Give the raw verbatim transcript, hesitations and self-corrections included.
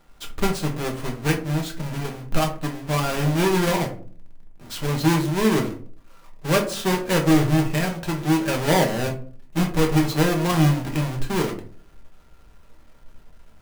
This principle for greatness can be adopted by nearly all. This was his rule. Whatsoever he had to do at all, he put his whole mind into it.